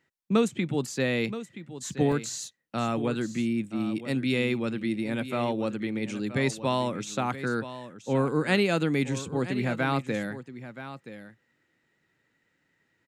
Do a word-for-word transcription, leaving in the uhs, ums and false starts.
most people would say most people would sports, say uh, sports, whether it be the uh, N B A, whether it be the N F L, whether it be Major League Baseball or soccer or, or any other major sport that we have out there.